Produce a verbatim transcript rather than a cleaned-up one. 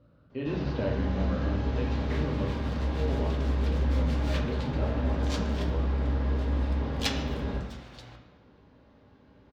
It is a staggering number, and it's been the most full one.